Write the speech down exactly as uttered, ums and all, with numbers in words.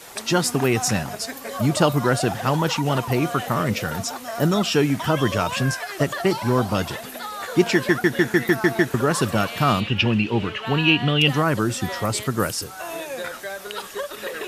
Just the way it sounds. You tell Progressive how much you want to pay for car insurance, and they'll show you coverage options that fit your budget. Get your Progressive dot com to join the over twenty-eight million drivers who trust Progressive.